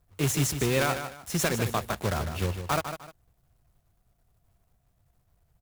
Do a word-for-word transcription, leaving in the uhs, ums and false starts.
e si spera si sarebbe fatta coraggio.